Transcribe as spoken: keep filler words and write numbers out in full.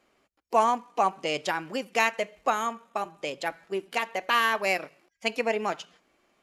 Pump, pump the jam. We've got the pump, pump the jam. We've got the power. Thank you very much.